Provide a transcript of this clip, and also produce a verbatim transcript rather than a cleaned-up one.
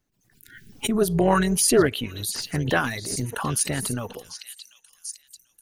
He was born in Syracuse and died in Constantinople.